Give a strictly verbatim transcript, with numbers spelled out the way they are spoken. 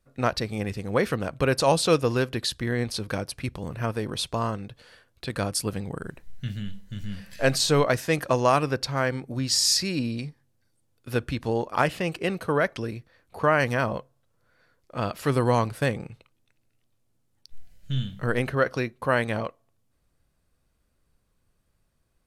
not taking anything away from that, but it's also the lived experience of God's people and how they respond to God's living word. Mm-hmm, mm-hmm. And so I think a lot of the time we see the people, I think incorrectly, crying out uh, for the wrong thing. Hmm. Or incorrectly crying out